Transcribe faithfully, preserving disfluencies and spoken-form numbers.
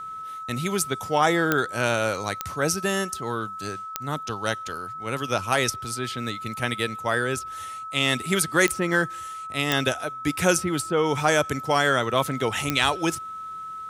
And he was the choir uh, like president or uh, not director, whatever the highest position that you can kind of get in choir is. And he was a great singer. And uh, because he was so high up in choir, I would often go hang out with